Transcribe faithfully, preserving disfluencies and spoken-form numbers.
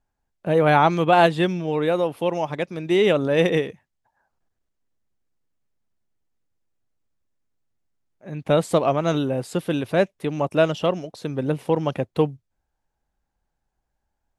ايوه يا عم، بقى جيم ورياضه وفورمه وحاجات من دي ولا ايه؟ انت لسه بامانه الصيف اللي فات يوم ما طلعنا شرم، اقسم بالله الفورمه كانت توب.